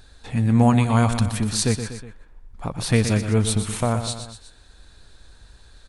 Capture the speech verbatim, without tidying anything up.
In the morning I often feel sick. Papa says I grow so fast.